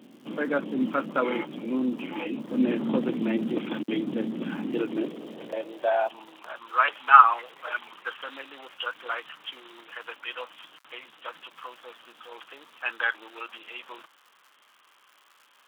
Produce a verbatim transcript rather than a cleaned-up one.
ragazzi in passed away soon from a COVID nineteen related illness. And, um, and right now, um, the family would just like to have a bit of space just to process this whole thing, and that we will be able